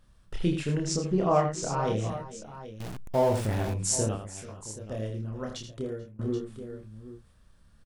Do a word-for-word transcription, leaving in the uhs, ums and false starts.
Patroness of the arts, I am. All for having set up the bed in a wretched garret roof.